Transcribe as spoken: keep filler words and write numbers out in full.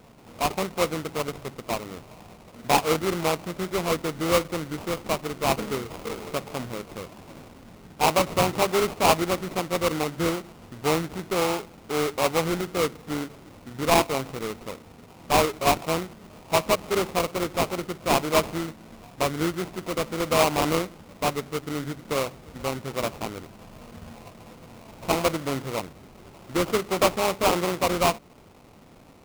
কাফন পর্যন্ত প্রবেশ করতে পারেনি, বা এদের মধ্য থেকে হয়তো দু একজন বিশেষ চাকরিতে আসতে সক্ষম হয়েছে। আবার সংখ্যাগরিষ্ঠ আদিবাসী সম্প্রদায়ের মধ্যে বঞ্চিত ও অবহেলিত একটি বিরাট অংশ রয়েছে। তাই এখন হঠাৎ করে সরকারি চাকরি ক্ষেত্রে আদিবাসী বা নির্দিষ্ট কোটা ছেড়ে দেওয়া মানে তাদের প্রতিনিধিত্ব বন্ধ করা সামিল। সাংবাদিক বন্ধুগণ, দেশের কোটা সমস্যা আন্দোলনকারীরা